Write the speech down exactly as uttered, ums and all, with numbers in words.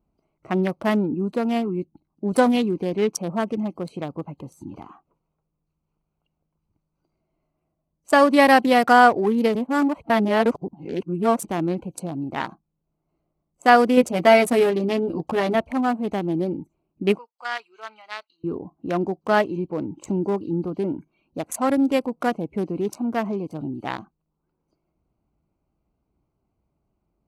강력한 우정의, 우정의 유대를 재확인할 것이라고 밝혔습니다. 사우디아라비아가 오 일에 황바냐르 무역회담을 개최합니다. 사우디 제다에서 열리는 우크라이나 평화회담에는 미국과 유럽연합 이유, 영국과 일본, 중국, 인도 등 약 서른 개 국가 대표들이 참가할 예정입니다.